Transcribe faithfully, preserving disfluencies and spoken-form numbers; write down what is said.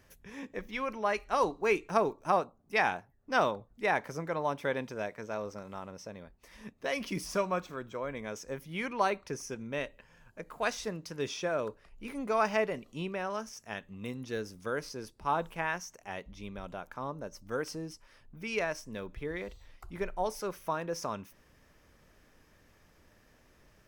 If you would like... Oh, wait. Oh, oh, yeah. No. Yeah, because I'm going to launch right into that because I wasn't anonymous anyway. Thank you so much for joining us. If you'd like to submit a question to the show, you can go ahead and email us at ninjasversuspodcast at gmail dot com. That's versus, V S, no period. You can also find us on